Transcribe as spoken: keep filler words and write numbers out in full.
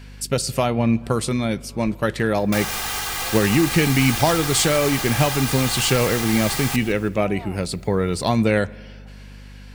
specify one person. It's one criteria I'll make where you can be part of the show, you can help influence the show, everything else. Thank you to everybody who has supported us on there.